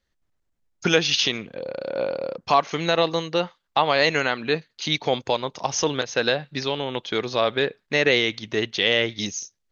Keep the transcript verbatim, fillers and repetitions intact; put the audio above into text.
Plaj için eee, parfümler alındı. Ama en önemli key component, asıl mesele biz onu unutuyoruz abi. Nereye gideceğiz?